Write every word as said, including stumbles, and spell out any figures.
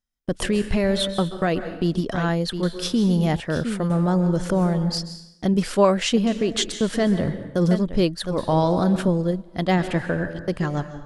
but three pairs of bright, beady eyes were keening at her from among the thorns, and before she had reached the fender, the little pigs were all unfolded, and after her at the gallop.